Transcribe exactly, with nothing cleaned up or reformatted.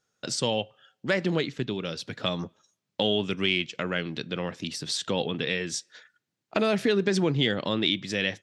So red and white fedora has become all the rage around the northeast of Scotland. It is another fairly busy one here on the A B Z F